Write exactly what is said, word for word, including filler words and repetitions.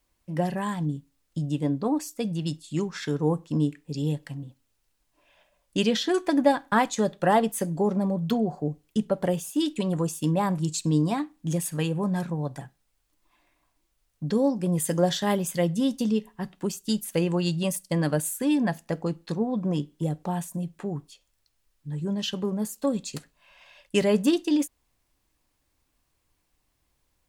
горами и девяноста девятью широкими реками. И решил тогда Ачу отправиться к горному духу и попросить у него семян ячменя для своего народа. Долго не соглашались родители отпустить своего единственного сына в такой трудный и опасный путь. Но юноша был настойчив, и родители